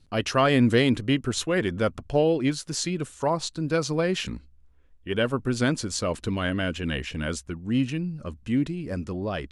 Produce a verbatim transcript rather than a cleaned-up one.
I try in vain to be persuaded that the pole is the seat of frost and desolation. It ever presents itself to my imagination as the region of beauty and delight.